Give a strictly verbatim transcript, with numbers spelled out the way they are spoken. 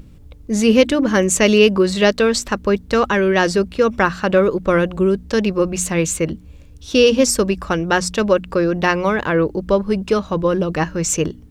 যিহেতু ভাঞ্চালীয়ে গুজৰাটৰ স্থাপত্য আৰু ৰাজকীয় প্ৰাসাদৰ ওপৰত গুৰুত্ব দিব বিচাৰিছিল, সেয়েহে ছবিখন বাস্তৱতকৈও ডাঙৰ আৰু উপভোগ্য হ'ব লগা হৈছিল।